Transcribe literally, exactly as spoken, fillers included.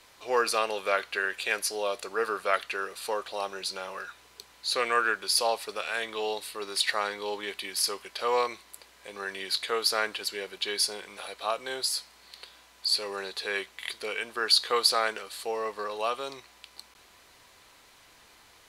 horizontal vector cancel out the river vector of four kilometers an hour. So in order to solve for the angle for this triangle, we have to use SOHCAHTOA, and we're going to use cosine because we have adjacent and hypotenuse. So we're going to take the inverse cosine of four over eleven,